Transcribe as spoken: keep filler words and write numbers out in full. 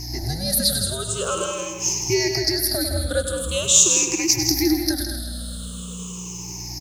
No nie jesteśmy z Łodzi, ale ja jako dziecko i mój brat również graliśmy tu wielu